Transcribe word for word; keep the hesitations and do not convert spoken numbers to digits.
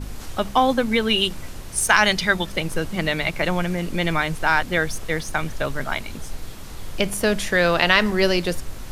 of all the really sad and terrible things of the pandemic, I don't want to min- minimize that. There's there's some silver linings. It's so true. And I'm really just